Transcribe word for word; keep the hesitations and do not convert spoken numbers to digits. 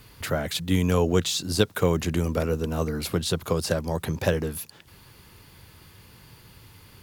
tracks? Do you know which zip codes are doing better than others? Which zip codes have more competitive